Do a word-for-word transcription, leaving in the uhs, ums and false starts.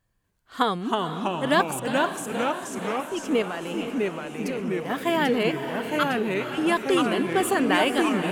ہم رقص رقص رقص سیکھنے والے ہیں جو میرا خیال ہے یقیناً پسند آئے گا۔